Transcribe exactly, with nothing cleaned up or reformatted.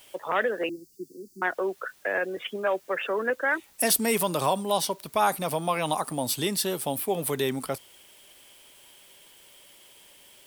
wat hardere reactie doet, maar ook uh, misschien wel persoonlijker. Esmee van der Ham las op de pagina van Marianne Akkermans-Linssen van Forum voor Democratie